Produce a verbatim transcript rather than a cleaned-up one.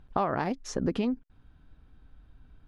"All right," said the king.